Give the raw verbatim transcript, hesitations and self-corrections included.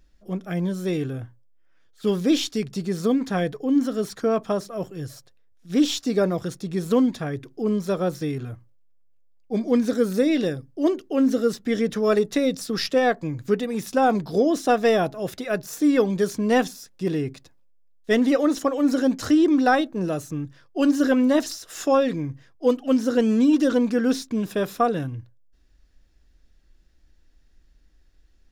und eine Seele. So wichtig die Gesundheit unseres Körpers auch ist, wichtiger noch ist die Gesundheit unserer Seele. Um unsere Seele und unsere Spiritualität zu stärken, wird im Islam großer Wert auf die Erziehung des Nefs gelegt. Wenn wir uns von unseren Trieben leiten lassen, unserem Nefs folgen und unseren niederen Gelüsten verfallen,